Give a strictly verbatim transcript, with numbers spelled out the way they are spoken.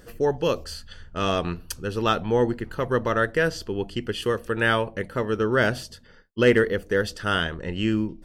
four books. Um, there's a lot more we could cover about our guests, but we'll keep it short for now and cover the rest later if there's time. And you